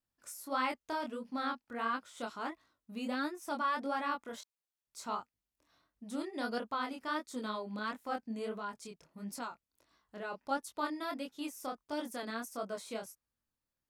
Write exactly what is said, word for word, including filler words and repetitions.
स्वायत्त रूपमा प्राग सहर विधानसभाद्वारा प्रशासित छ, जुन नगरपालिका चुनाउमार्फत निर्वाचित हुन्छ र पचपन्नदेखि सत्तरजना सदस्य